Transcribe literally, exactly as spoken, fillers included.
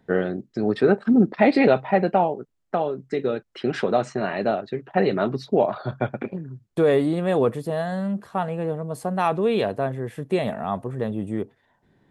嗯，对，我觉得他们拍这个拍的到到这个挺手到擒来的，就是拍的也蛮不错。对，因为我之前看了一个叫什么三大队呀、但是是电影啊，不是连续剧。